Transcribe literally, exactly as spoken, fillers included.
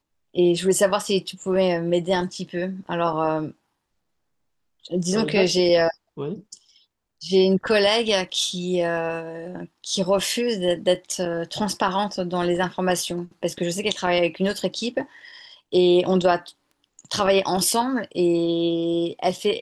Et je voulais savoir si tu pouvais euh, m'aider un petit peu. Alors, euh, disons Euh, que d'ac- j'ai euh, oui. j'ai une collègue qui, euh, qui refuse d'être d'être, euh, transparente dans les informations parce que je sais qu'elle travaille avec une autre équipe et on doit t- travailler ensemble et elle fait